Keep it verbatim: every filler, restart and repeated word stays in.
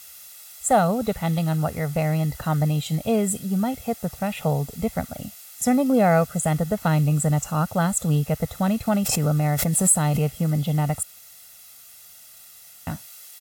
So, depending on what your variant combination is, you might hit the threshold differently. Cernigliaro presented the findings in a talk last week at the twenty twenty-two American Society of Human Genetics